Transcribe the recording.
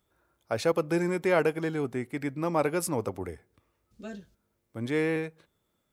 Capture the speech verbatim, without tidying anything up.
अशा पद्धतीने ते अडकलेले होते की तिथनं मार्गच नव्हता पुढे. बरं. म्हणजे